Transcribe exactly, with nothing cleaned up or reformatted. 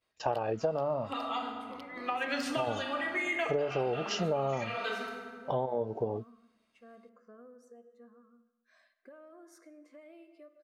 잘 알잖아. I'm not even smiling. 어, What do you mean? 그래서 You 혹시나 know this. 어, 그 Tried to close that door. Ghosts can take your